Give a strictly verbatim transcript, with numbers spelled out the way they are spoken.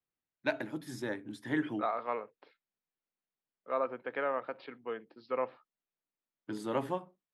لأ الحوت إزاي؟ مستحيل الحوت. لأ غلط. غلط، أنت كده ما خدتش الpoint، الزرافة. الزرافة؟